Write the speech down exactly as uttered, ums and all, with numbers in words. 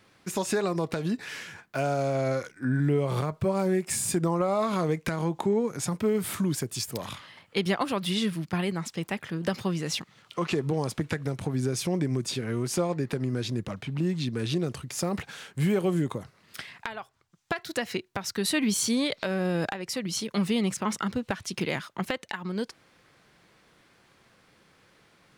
essentiel hein, dans ta vie. Euh, le rapport avec C'est dans l'art, avec ta reco, c'est un peu flou cette histoire. Eh bien, aujourd'hui, je vais vous parler d'un spectacle d'improvisation. Ok, bon, un spectacle d'improvisation, des mots tirés au sort, des thèmes imaginés par le public, j'imagine, un truc simple, vu et revu, quoi. Alors, pas tout à fait, parce que celui-ci, euh, avec celui-ci, on vit une expérience un peu particulière. En fait, Harmonautes